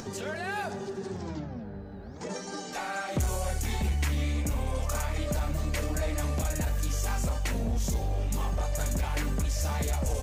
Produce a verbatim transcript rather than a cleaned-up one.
Turn up! Tayo ay Pilipino, kahit anong kulay ng balat, isa sa puso, mapatagal, Bisaya o